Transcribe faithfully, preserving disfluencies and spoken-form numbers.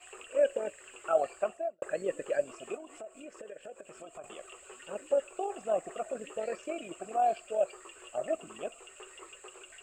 Это, а вот в конце, наконец-таки, они соберутся и совершат таки свой побег. А потом, знаете, проходит пара серий и понимаю, что, а вот и нет.